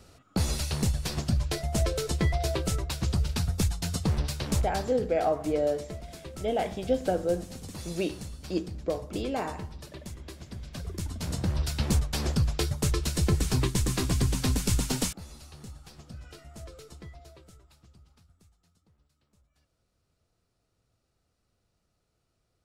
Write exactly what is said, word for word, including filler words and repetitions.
The answer is very obvious. Then like he just doesn't read it properly lah.